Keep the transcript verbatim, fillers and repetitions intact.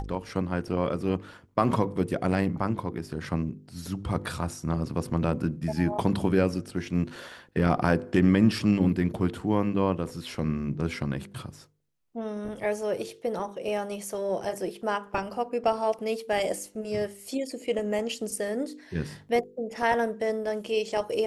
doch schon halt so. Also Bangkok wird ja, allein Bangkok ist ja schon super krass, ne? Also was man da, die- diese Kontroverse zwischen ja halt den Menschen und den Kulturen dort, das ist schon, das ist schon echt krass. Hm, Also ich bin auch eher nicht so, also ich mag Bangkok überhaupt nicht, weil es mir viel zu viele Menschen sind. Yes. Wenn ich in Thailand bin, dann gehe ich auch eher